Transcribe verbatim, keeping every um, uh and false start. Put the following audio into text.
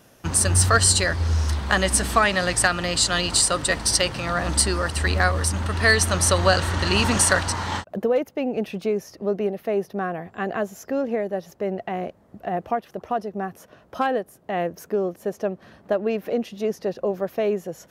since first year, and it's a final examination on each subject taking around two or three hours and prepares them so well for the Leaving Cert. The way it's being introduced will be in a phased manner, and as a school here that has been uh, uh, part of the Project Maths pilot uh, school system, that we've introduced it over phases.